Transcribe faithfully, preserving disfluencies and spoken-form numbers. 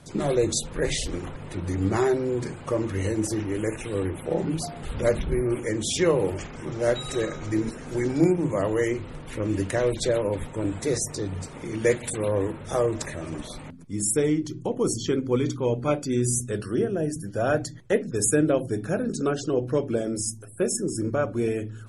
national expression to demand comprehensive electoral reforms that will ensure that uh, the, we move away from the culture of contested electoral outcomes. He said opposition political parties had realized that at the center of the current national problems facing Zimbabwe